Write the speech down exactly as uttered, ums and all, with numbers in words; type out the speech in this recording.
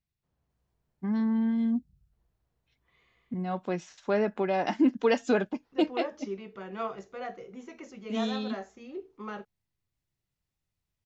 Mm, no, pues fue de pura, pura suerte. De pura chiripa, no, espérate. Dice que su llegada a Sí. Brasil marcó